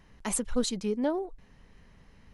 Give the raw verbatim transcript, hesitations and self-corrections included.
I suppose you did know?